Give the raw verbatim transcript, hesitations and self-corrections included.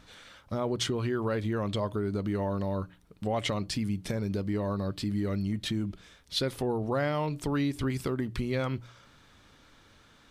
uh, which you'll hear right here on Talk Radio W R N R. Watch on T V ten and W R N R T V on YouTube. Set for around three, three thirty p.m.